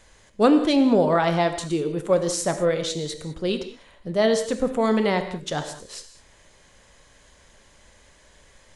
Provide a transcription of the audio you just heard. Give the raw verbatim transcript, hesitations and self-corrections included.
One thing more I have to do before this separation is complete, and that is to perform an act of justice.